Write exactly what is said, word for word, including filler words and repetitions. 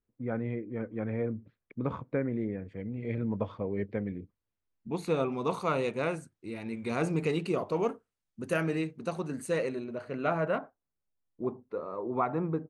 يعني يعني هي المضخه بتعمل ايه يعني؟ فاهمني ايه المضخه وهي بتعمل ايه؟ بص، يا المضخه هي جهاز، يعني جهاز ميكانيكي يعتبر. بتعمل ايه؟ بتاخد السائل اللي داخل لها ده، وت... وبعدين